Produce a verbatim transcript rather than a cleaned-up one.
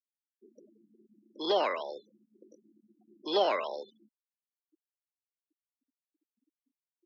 Laurel, laurel.